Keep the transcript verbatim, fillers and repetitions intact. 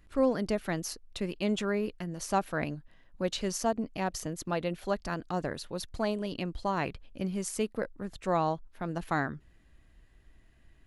cruel indifference to the injury and the suffering which his sudden absence might inflict on others was plainly implied in his secret withdrawal from the farm.